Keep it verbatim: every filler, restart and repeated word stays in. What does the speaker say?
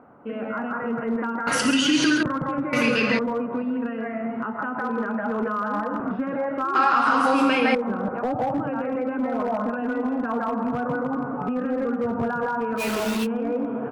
a reprezentant svršitul procedury ve constituire a statului național, jertfa a fost imensă. opt sute de morți revenind au dispărut din rândul populației României,